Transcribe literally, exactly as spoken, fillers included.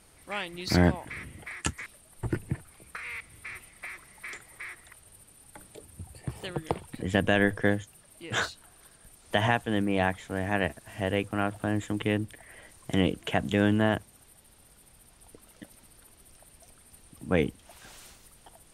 Ryan, use the ball. There we go. Is that better, Chris? Yes. That happened to me, actually. I had a headache when I was playing some kid, and it kept doing that. Wait.